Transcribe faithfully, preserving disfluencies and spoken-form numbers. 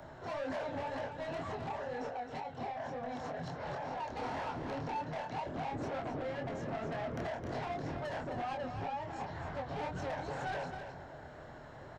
Paul is one of the biggest supporters of head cancer research. We found that head cancer awareness program helps raise a lot of funds for cancer research.